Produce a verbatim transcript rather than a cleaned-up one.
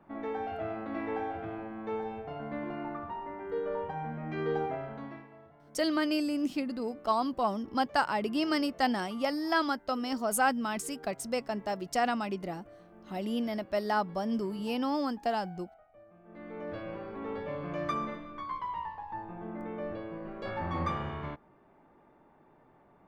ಚಲ್ ಮನಿಲಿಂದ್ ಹಿಡ್ದು ಕಾಂಪೌಂಡ್ ಮತ್ತ ಅಡ್ಗಿ ಮನಿತನ ಎಲ್ಲಾ ಮತ್ತೊಮ್ಮೆ ಹೊಸಾದ್ ಮಾಡ್ಸಿ ಕಟ್ಸ್ಬೇಕಂತ ವಿಚಾರ ಮಾಡಿದ್ರ ಹಳೀ ನೆನಪೆಲ್ಲಾ ಬಂದು ಏನೋ ಒಂಥರ ದು